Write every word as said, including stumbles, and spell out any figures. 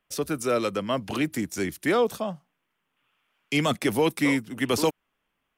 לעשות את זה על אדמה בריטית, זה הפתיע אותך? עם עקבות, כי, כי בסוף